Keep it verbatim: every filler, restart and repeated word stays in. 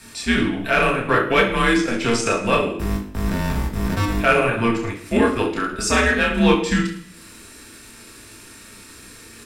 two. Add on a bright white noise, adjust that level. Add on a low twenty-four filter, assign your envelope to